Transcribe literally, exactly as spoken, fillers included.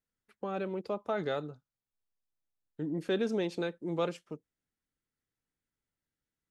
Tipo, uma área muito apagada. Infelizmente, né? Embora, tipo,